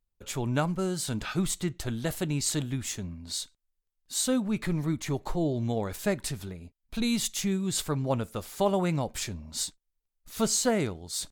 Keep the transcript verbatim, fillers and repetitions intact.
virtual numbers and hosted telephony solutions. So we can route your call more effectively, please choose from one of the following options. For sales,